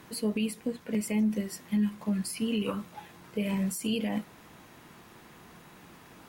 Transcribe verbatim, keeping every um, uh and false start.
Los obispos presentes en los concilios de Ancira